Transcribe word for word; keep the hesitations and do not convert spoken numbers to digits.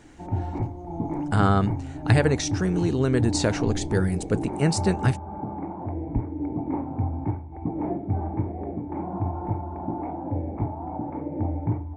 Um, I have an extremely limited sexual experience, but the instant I